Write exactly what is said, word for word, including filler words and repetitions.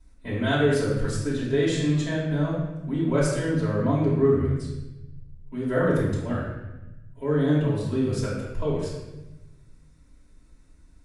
In matters of prestidigitation, Champnell, we Westerns are among the rudiments. We have everything to learn. Orientals leave us at the post.